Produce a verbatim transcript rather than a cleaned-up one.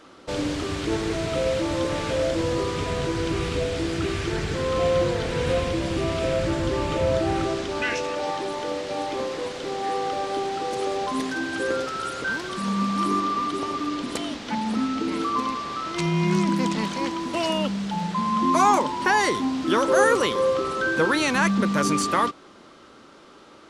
Oh, hey, you're early. The reenactment doesn't start